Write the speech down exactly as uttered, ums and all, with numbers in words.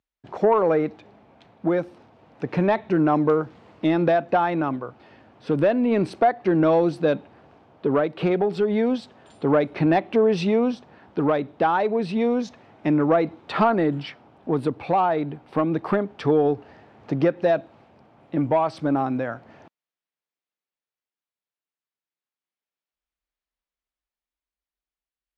correlate with the connector number and that die number. So then the inspector knows that the right cables are used, the right connector is used, the right die was used, and the right tonnage was applied from the crimp tool to get that embossment on there.